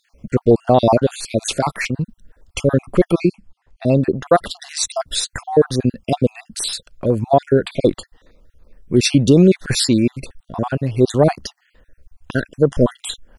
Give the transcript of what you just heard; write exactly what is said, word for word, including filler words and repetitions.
double nod of satisfaction, turned quickly, and directed his steps towards an eminence of moderate height, which he dimly perceived on his right, at the point